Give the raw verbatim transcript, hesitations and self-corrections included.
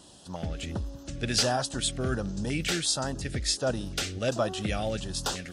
cosmology. The disaster spurred a major scientific study led by geologist Andrew